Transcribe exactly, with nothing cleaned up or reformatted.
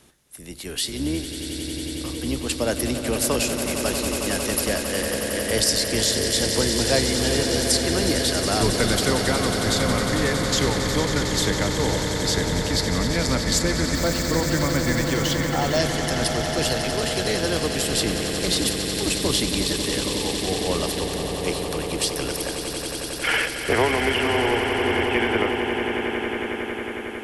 Στη δικαιοσύνη, ο ποινίκος παρατηρεί και ορθώς ότι υπάρχει μια τέτοια ε, αίσθηση και σε, σε πολύ μεγάλη μερίδα της κοινωνίας. Αλλά... Το τελευταίο γκάλωπ της εμ αρ πι έδειξε ογδόντα τοις εκατό της ελληνικής κοινωνίας να πιστεύει ότι υπάρχει πρόβλημα με τη δικαιοσύνη. Αλλά έρχεται ένας πολιτικός αρχηγός και λέει δεν έχω εμπιστοσύνη. Εσείς πώς προσεγγίζετε όλο αυτό που έχει προκύψει τελευταία? Εγώ νομίζω, κύριε Τελα...